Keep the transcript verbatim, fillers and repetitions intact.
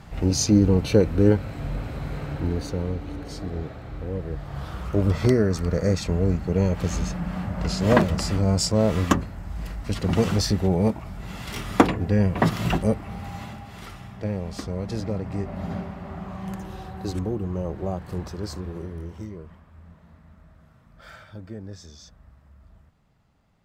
You see it on check there. On this side, you can see it. However, over here is where the action really go down, because it's the slide. See how I slide when you push the button, to go up, down, up, down. So I just gotta get this motor mount locked into this little area here. Again, this is